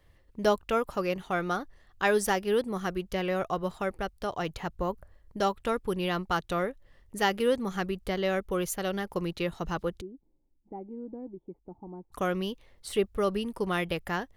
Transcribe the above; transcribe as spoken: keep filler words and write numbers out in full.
doctor Khagen Sharma আৰু জাগিৰোড মহাবিদ্যালয়ৰ অৱসৰপ্ৰাপ্ত অধ্যাপক ডক্টৰ পুনিৰাম পাটৰ, জাগিৰোড মহাবিদ্যালয়ৰ পৰিচালনা কমিটিৰ সভাপতি, জাগিৰোডৰ বিশিষ্ট সমাজকৰ্মী শ্ৰী প্ৰবীণ কুমাৰ ডেকা